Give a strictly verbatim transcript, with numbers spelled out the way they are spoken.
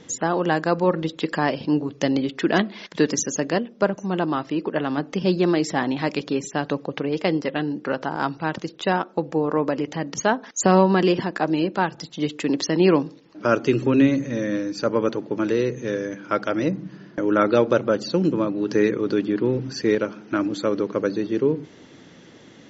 isaa ulaagaa boordichi kaa'e hin guuttanne jechuudhaan bitootessa sagal bara kuma lamaa fi kudha lamatti heeyyama isaanii haqe keessaa tokko ture kan jedhan dura taa'an paartichaa obbo Roobalee Taaddasaa sababa malee haqamee paartichi jechuun ibsaniiru. Paartiin kun sababa tokko malee haqamee ulaagaa barbaachisu hundumaa guutee odoo jiru seera naamusaa odoo kabajee jiru